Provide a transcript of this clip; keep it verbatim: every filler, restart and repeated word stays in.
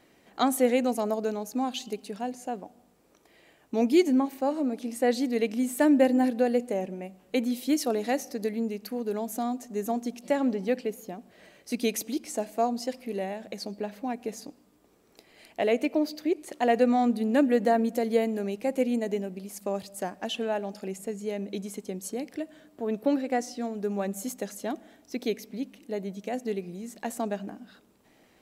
inséré dans un ordonnancement architectural savant. Mon guide m'informe qu'il s'agit de l'église San Bernardo alle Terme, édifiée sur les restes de l'une des tours de l'enceinte des antiques thermes de Dioclétien, ce qui explique sa forme circulaire et son plafond à caissons. Elle a été construite à la demande d'une noble dame italienne nommée Caterina de Nobili Sforza, à cheval entre les seizième et dix-septième siècles, pour une congrégation de moines cisterciens, ce qui explique la dédicace de l'église à Saint Bernard.